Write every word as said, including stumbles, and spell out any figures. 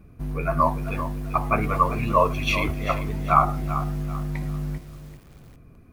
quella notte apparivano illogici e avventati.